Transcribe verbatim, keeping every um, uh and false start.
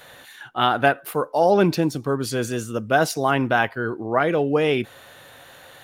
uh, that for all intents and purposes is the best linebacker right away.